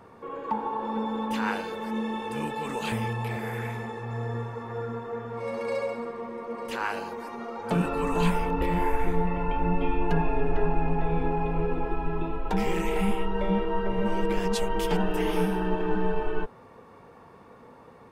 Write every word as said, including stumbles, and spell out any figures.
다음은 누구로 할까? 다음은 누구로 할까? 그래, 네가 좋겠다.